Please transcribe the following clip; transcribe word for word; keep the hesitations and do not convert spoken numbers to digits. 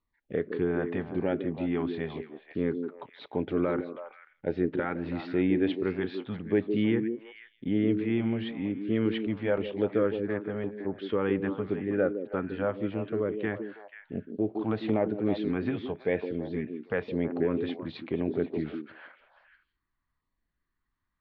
é que teve durante o dia, ou seja, tinha que se controlar as entradas e saídas para ver se tudo batia e enviamos e tínhamos que enviar os relatórios diretamente para o pessoal aí da contabilidade. Portanto, já fiz um trabalho que é um pouco relacionado com isso, mas eu sou péssimo, péssimo em contas, por isso que eu nunca tive